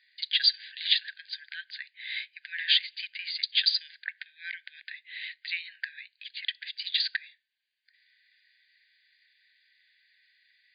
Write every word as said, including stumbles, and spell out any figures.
часов личных консультаций и более шести тысяч часов групповой работы, тренинговой и терапевтической.